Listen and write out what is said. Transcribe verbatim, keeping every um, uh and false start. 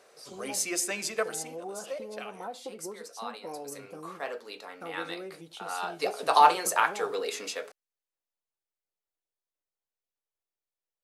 raciest things you'd ever seen on the stage out here. Shakespeare's audience was incredibly dynamic. Uh, the, the audience-actor relationship